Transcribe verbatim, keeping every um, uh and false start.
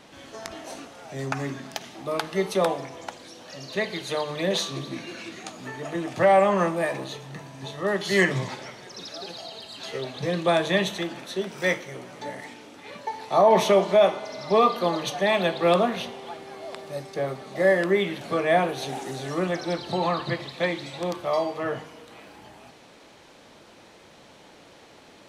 And when you get your tickets on this, and you can be the proud owner of that. It's, it's very beautiful. So if anybody's interested, see Becky over there. I also got a book on the Stanley Brothers that uh, Gary Reed has put out. It's a, it's a really good four hundred fifty page book, all their